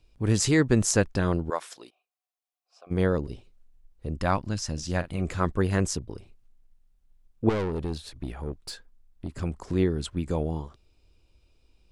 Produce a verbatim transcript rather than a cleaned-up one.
What has here been set down roughly, summarily, and doubtless as yet incomprehensibly, will, it is to be hoped, become clear as we go on.